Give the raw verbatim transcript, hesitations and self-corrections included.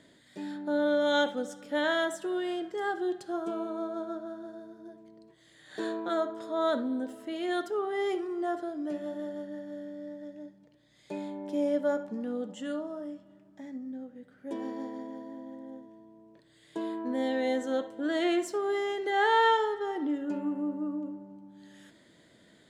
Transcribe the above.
A lot was cast, we never talked. Upon the field we never met. Gave up no joy and no regret. There is a place we never knew.